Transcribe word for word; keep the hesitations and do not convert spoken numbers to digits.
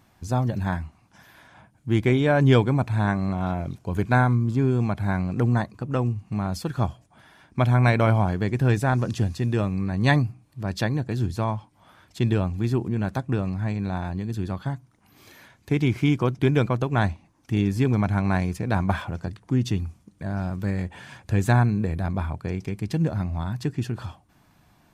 giao nhận hàng. Vì cái nhiều cái mặt hàng của Việt Nam như mặt hàng đông lạnh, cấp đông mà xuất khẩu. Mặt hàng này đòi hỏi về cái thời gian vận chuyển trên đường là nhanh và tránh được cái rủi ro trên đường, ví dụ như là tắc đường hay là những cái rủi ro khác. Thế thì khi có tuyến đường cao tốc này thì riêng về mặt hàng này sẽ đảm bảo được cái quy trình à, về thời gian để đảm bảo cái cái cái chất lượng hàng hóa trước khi xuất khẩu.